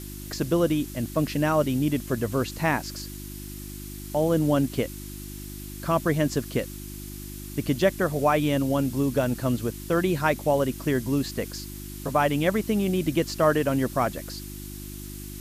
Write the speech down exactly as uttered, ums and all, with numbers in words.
flexibility, and functionality needed for diverse tasks. All-in-one kit. Comprehensive kit. The Kajector Huayan one glue gun comes with thirty high-quality clear glue sticks, providing everything you need to get started on your projects.